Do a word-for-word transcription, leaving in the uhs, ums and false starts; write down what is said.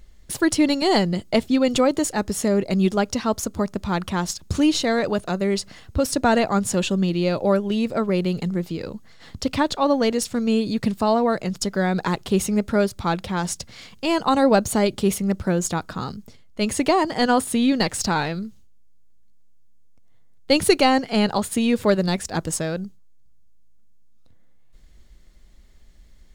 Thanks for tuning in. If you enjoyed this episode and you'd like to help support the podcast, please share it with others, post about it on social media, or leave a rating and review. To catch all the latest from me, you can follow our Instagram at Casing the Pros Podcast and on our website, casing the pros dot com. Thanks again, and I'll see you next time. Thanks again, and I'll see you for the next episode.